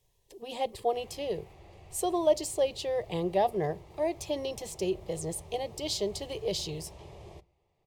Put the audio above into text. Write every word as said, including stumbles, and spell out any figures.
we had twenty-two. So the legislature and governor are attending to state business in addition to the issues